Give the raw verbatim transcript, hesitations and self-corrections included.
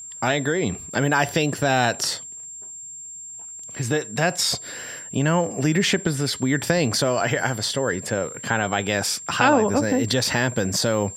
I agree. I mean, I think that because that that's, you know, leadership is this weird thing. So I, I have a story to kind of, I guess, highlight oh, this. Okay. It just happened. So